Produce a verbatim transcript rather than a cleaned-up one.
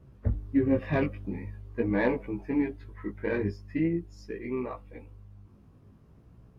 "You have helped me." The man continued to prepare his tea, saying nothing.